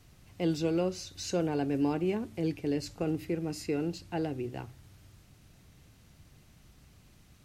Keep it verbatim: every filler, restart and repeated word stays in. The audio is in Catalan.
Els olors són a la memòria el que les confirmacions a la vida.